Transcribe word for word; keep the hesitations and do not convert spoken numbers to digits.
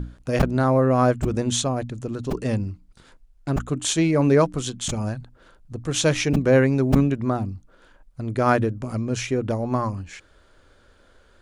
They had now arrived within sight of the little inn, and could see on the opposite side the procession bearing the wounded man, and guided by Monsieur d'Arminges.